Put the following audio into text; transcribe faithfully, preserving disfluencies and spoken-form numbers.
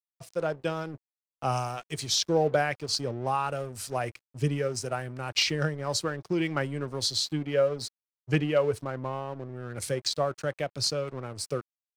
that I've done. Uh, if you scroll back, you'll see a lot of like videos that I am not sharing elsewhere, including my Universal Studios video with my mom when we were in a fake Star Trek episode when I was thirteen.